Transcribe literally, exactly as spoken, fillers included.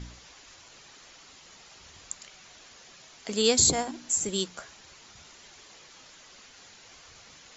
Леша Свик.